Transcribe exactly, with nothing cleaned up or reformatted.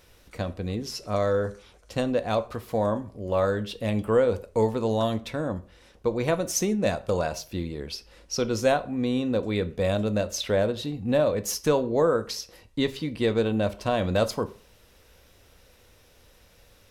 companies are tend to outperform large and growth over the long term. But we haven't seen that the last few years. So does that mean that we abandon that strategy? No, it still works if you give it enough time. And that's where